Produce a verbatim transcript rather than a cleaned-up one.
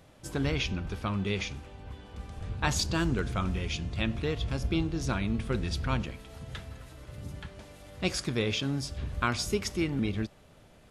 Installation of the foundation. A standard foundation template has been designed for this project. Excavations are sixteen meters